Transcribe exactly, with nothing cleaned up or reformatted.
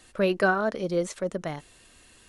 Pray God it is for the best.